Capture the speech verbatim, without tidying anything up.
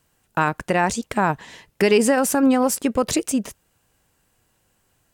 a která říká: krize osamělosti po třicítce